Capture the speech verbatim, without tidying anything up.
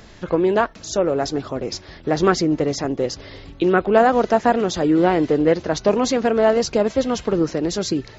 Recomienda solo las mejores, las más interesantes. Inmaculada Gortázar nos ayuda a entender trastornos y enfermedades que a veces nos producen, eso sí,